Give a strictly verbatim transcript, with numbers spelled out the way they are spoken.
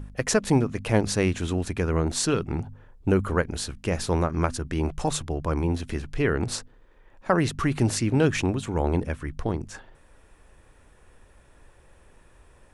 Accepting that the Count's age was altogether uncertain, no correctness of guess on that matter being possible by means of his appearance, Harry's preconceived notion was wrong in every point.